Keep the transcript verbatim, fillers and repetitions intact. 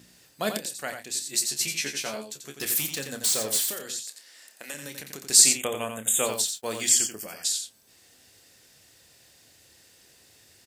My best practice is to teach your child to put their feet in themselves first, and then they can put the seatbelt on themselves while you supervise.